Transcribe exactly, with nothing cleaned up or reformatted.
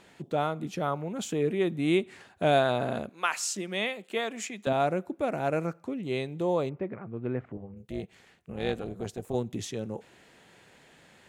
diciamo una serie di eh, massime che è riuscita a recuperare raccogliendo e integrando delle fonti. Non è detto che queste fonti siano